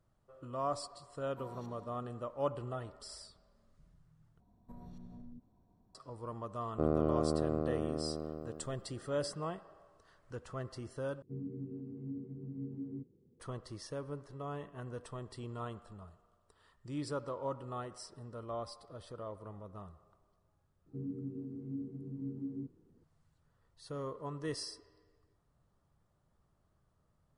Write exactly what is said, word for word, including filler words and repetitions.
last third of Ramadan in the odd nights of Ramadan, in the last ten days, the twenty-first night, the twenty-third, twenty-seventh night, and the twenty-ninth night. These are the odd nights in the last Ashra of Ramadan. So on this